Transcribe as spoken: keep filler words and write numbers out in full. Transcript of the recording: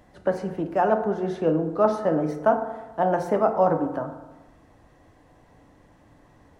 Especificar la posició d'un cos celeste en la seva òrbita.